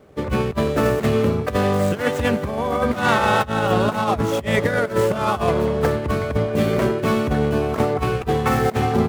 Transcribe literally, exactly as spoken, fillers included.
searching for my lost sugar salt.